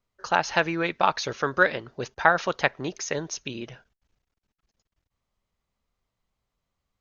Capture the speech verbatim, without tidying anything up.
class heavyweight boxer from Britain with powerful techniques and speed.